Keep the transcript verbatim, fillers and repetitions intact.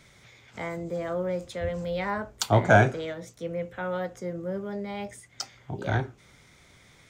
and they're always cheering me up. Okay. And they always give me power to move on next. Okay. Yeah.